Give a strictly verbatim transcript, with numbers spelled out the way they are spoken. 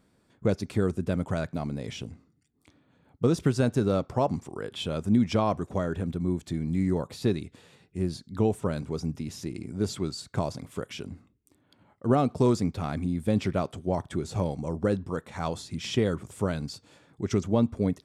who had secured the Democratic nomination. But this presented a problem for Rich. Uh, the new job required him to move to New York City. His girlfriend was in D C. This was causing friction. Around closing time, he ventured out to walk to his home, a red brick house he shared with friends, which was one point